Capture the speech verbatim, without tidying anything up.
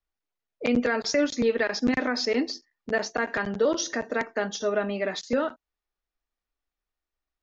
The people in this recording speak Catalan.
Entre els seus llibres més recents destaquen dos que tracten sobre migració i refugi.